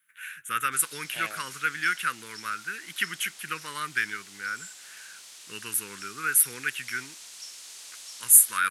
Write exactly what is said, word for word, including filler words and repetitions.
Zaten mesela on kilo evet. kaldırabiliyorken normalde iki buçuk kilo falan deniyordum yani. O da zorluyordu ve sonraki gün asla